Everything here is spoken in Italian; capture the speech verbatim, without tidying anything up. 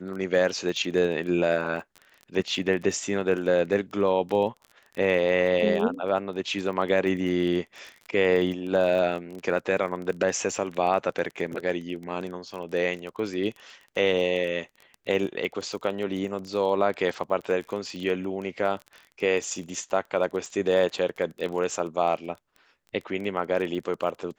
l'universo decide il, decide il destino del, del globo e Sì. hanno, hanno deciso magari di, che, il, ehm, che la Terra non debba essere salvata perché magari gli umani non sono degni o così e, e, e questo cagnolino Zola che fa parte del consiglio è l'unica che si distacca da queste idee cerca, e vuole salvarla e quindi magari lì poi parte tutta